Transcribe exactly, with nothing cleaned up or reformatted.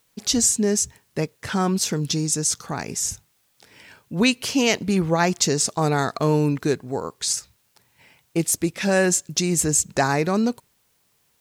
righteousness that comes from Jesus Christ. We can't be righteous on our own good works. It's because Jesus died on the